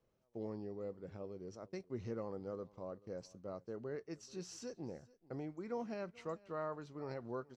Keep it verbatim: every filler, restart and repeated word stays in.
California, wherever the hell it is. I think we hit on another podcast about that, where it's just sitting there. I mean, we don't have truck drivers, we don't have workers